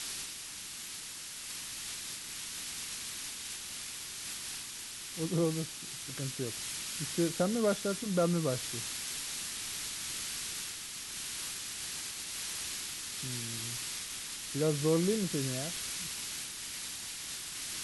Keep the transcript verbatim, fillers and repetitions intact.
Olur olur. Sıkıntı yok. İşte sen mi başlarsın ben mi başlayayım? Hmm. Biraz zorlayayım mı seni ya?